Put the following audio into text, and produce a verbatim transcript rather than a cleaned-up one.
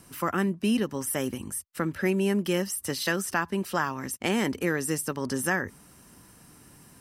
for unbeatable savings, from premium gifts to show-stopping flowers and irresistible dessert.